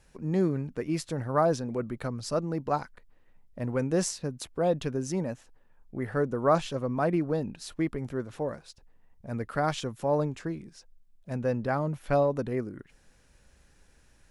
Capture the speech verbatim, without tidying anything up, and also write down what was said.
noon the eastern horizon would become suddenly black, and when this had spread to the zenith, we heard the rush of a mighty wind sweeping through the forest, and the crash of falling trees, and then down fell the deluge.